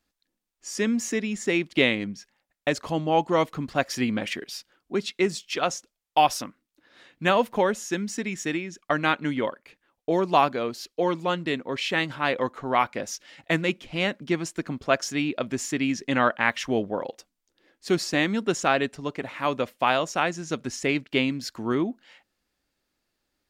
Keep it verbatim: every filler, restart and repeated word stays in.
SimCity saved games as Kolmogorov complexity measures, which is just awesome. Now, of course, SimCity cities are not New York, or Lagos, or London, or Shanghai, or Caracas, and they can't give us the complexity of the cities in our actual world. So Samuel decided to look at how the file sizes of the saved games grew